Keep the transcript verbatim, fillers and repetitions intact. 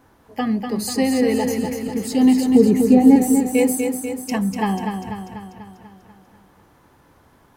tanto sede de las instituciones judiciales es chantada.